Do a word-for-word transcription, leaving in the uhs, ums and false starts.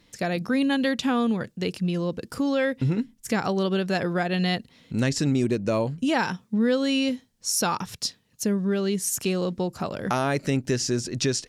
It's got a green undertone where they can be a little bit cooler. Mm-hmm. It's got a little bit of that red in it. Nice and muted, though. Yeah, really soft. It's a really scalable color. I think this is just